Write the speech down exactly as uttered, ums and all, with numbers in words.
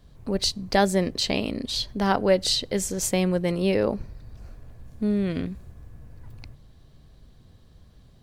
which doesn't change, that which is the same within you. Hmm.